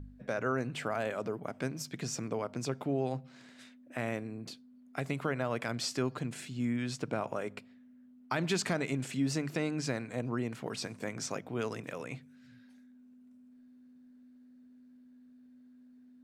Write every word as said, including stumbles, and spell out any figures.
better and try other weapons because some of the weapons are cool. And I think right now, like, I'm still confused about, like, I'm just kind of infusing things and, and reinforcing things like willy-nilly.